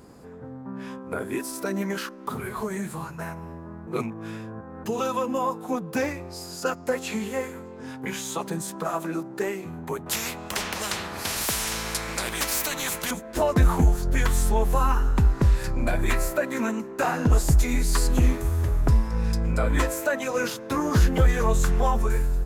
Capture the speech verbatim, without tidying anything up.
На відстані між кригою й вогнем пливемо кудись за течією, між сотень справ людей подій проблем. На відстані впівподиху, впівслова, на відстані ментальності і снів, на відстані лиш дружньої розмови.